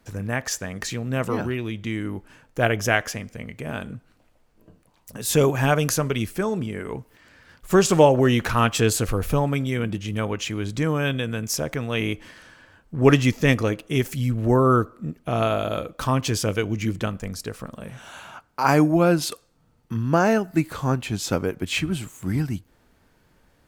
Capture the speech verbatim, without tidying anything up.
to the next thing, because you'll never yeah. really do that exact same thing again. So having somebody film you, first of all, were you conscious of her filming you, and did you know what she was doing? And then secondly, what did you think? Like, if you were uh, conscious of it, would you have done things differently? I was mildly conscious of it, but she was really